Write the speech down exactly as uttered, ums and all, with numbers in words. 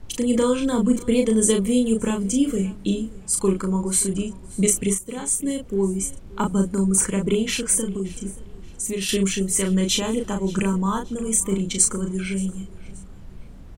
что не должна быть предана забвению правдивая и, сколько могу судить, беспристрастная повесть об одном из храбрейших событий, свершившемся в начале того громадного исторического движения.